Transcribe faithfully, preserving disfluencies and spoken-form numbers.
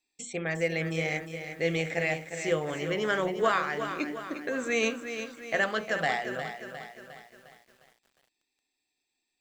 delle mie, delle mie creazioni, venivano uguali, sì, era molto bello.